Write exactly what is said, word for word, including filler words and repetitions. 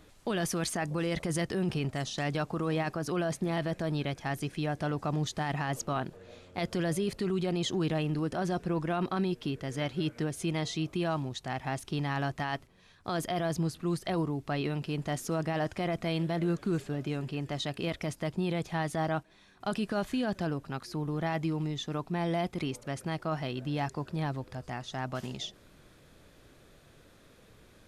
Olaszországból érkezett önkéntessel gyakorolják az olasz nyelvet a nyíregyházi fiatalok a Mustárházban. Ettől az évtől ugyanis újraindult az a program, ami kétezer-héttől színesíti a Mustárház kínálatát. Az Erasmus Plus európai önkéntes szolgálat keretein belül külföldi önkéntesek érkeztek Nyíregyházára, akik a fiataloknak szóló rádióműsorok mellett részt vesznek a helyi diákok nyelvoktatásában is.